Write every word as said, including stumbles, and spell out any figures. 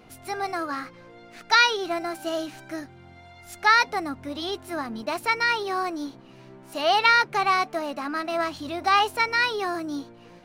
包むのは深い色の制服。スカートのプリーツは乱さないように、セーラーカラーと枝豆は翻さないように、